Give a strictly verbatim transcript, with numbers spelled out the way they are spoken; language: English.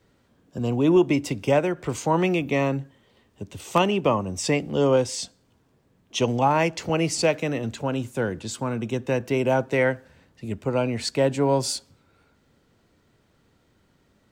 And then we will be together performing again at the Funny Bone in Saint Louis, July twenty-second and twenty-third. Just wanted to get that date out there so you can put it on your schedules.